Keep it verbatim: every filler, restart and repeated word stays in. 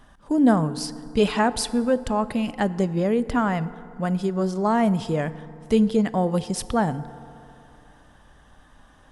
Who knows, perhaps we were talking at the very time when he was lying here, thinking over his plan.